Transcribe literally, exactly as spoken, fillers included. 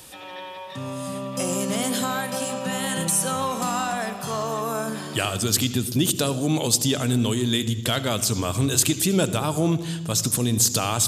Ja, also es geht jetzt nicht darum, aus dir eine neue Lady Gaga zu machen. Es geht vielmehr darum, was du von den Stars